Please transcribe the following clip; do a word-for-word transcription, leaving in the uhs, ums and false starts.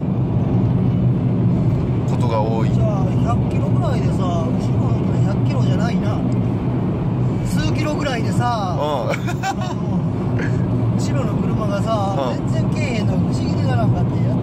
ことが多い。じゃあひゃっキロぐらいでさ、後ろひゃっキロじゃないな、数キロぐらいでさ、うん、後ろの車がさ、うん、全然けえへんの不思議でならんかってや